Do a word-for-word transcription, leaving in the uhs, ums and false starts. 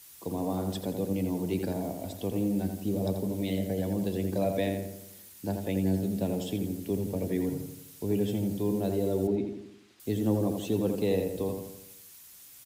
com abans que tornin a obrir, que es tornin a activar l'economia, ja que hi ha molta gent que depèn de feines de l'oci nocturn per viure. Avui l'oci nocturn a dia d'avui és una bona opció perquè tot